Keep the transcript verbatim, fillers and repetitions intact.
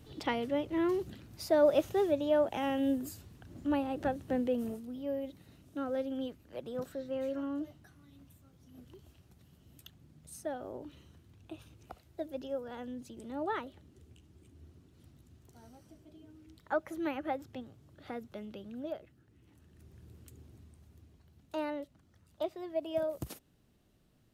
tired right now. So if the video ends, my iPad's been being weird, not letting me video for very long. So if the video ends, you know why. Why would the video end? Oh, because my iPad's being has been being weird. And if the video